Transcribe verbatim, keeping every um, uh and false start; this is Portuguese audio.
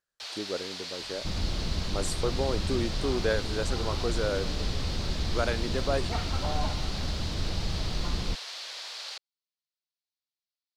aqui, Guarani de Bagé. Mas foi bom, e tu, e tu deve, fizesse alguma coisa Guarani de Bagé?